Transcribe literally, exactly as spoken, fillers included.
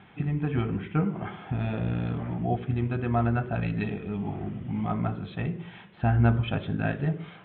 Filmdə görmüşdüm. O filmdə deməli nətər idi, şey, səhnə bu şəkildə idi.